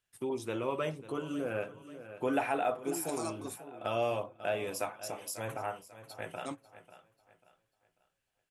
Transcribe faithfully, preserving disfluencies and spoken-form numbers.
فلوس ده اللي هو باين كل كل حلقة كل بقصة حلقة وال... بقصة. اه ايوه صح صح، سمعت عنه سمعت عنه.